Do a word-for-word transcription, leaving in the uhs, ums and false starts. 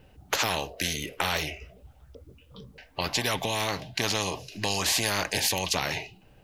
靠比爱。哦，这条歌叫做无声的所在。